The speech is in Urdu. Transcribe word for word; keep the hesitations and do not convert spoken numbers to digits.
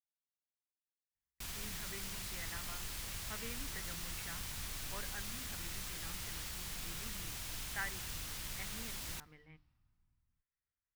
ان حویلیوں کے علاوہ حویلی تجمل شاہ اور اندھی حویلی کے نام سے مشہور دلی بھی تاریخی اہمیت کے حامل ہیں۔